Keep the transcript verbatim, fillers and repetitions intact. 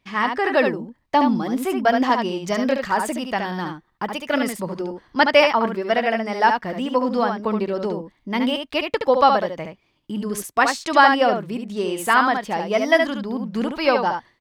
ಹ್ಯಾಕರ್ಗಳು ತಮ್ ಮನ್ಸಿಗ್ ಬಂದ್ ಹಾಗೆ ಜನ್ರ ಖಾಸಗಿತನನ ಅತಿಕ್ರಮಿಸ್ಬಹುದು ಮತ್ತೆ ಅವ್ರ್ ವಿವರಗಳ್ನೆಲ್ಲ ಕದೀಬಹುದು ಅನ್ಕೊಂಡಿರೋದು ನಂಗೆ ಕೆಟ್ಟ್ ಕೋಪ ಬರತ್ತೆ. ಇದು ಸ್ಪಷ್ಟವಾಗಿ ಅವ್ರ್ ವಿದ್ಯೆ, ಸಾಮರ್ಥ್ಯ ಎಲ್ಲದ್ರದ್ದೂ ದುರುಪಯೋಗ.